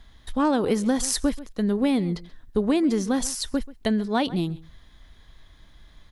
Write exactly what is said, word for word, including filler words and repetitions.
Swallow is less swift than the wind. The wind is less swift than the lightning.